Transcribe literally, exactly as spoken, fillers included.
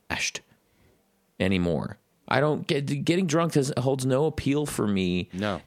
smashed anymore. I don't get getting drunk does holds no appeal for me. No.